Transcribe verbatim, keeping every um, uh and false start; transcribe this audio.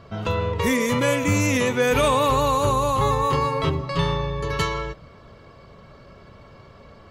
y me liberó.